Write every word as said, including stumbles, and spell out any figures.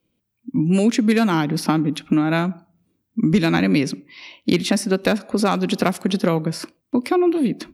multibilionário, sabe? Tipo, não era bilionário mesmo. E ele tinha sido até acusado de tráfico de drogas, o que eu não duvido.